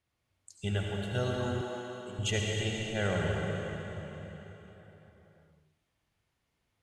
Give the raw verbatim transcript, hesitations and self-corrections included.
In a hotel room injecting heroin.